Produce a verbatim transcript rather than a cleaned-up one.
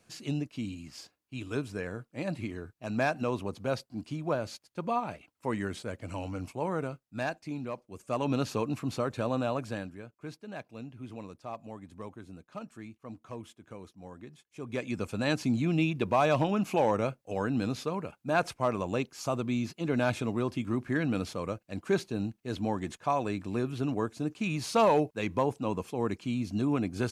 in the Keys. He lives there and here, and Matt knows what's best in Key West to buy for your second home in Florida. Matt teamed up with fellow Minnesotan from Sartell and Alexandria, Kristen Eklund, who's one of the top mortgage brokers in the country from Coast to Coast Mortgage. She'll get you the financing you need to buy a home in Florida or in Minnesota. Matt's part of the Lake Sotheby's International Realty Group here in Minnesota, and Kristen, his mortgage colleague, lives and works in the Keys, so they both know the Florida Keys, new and existing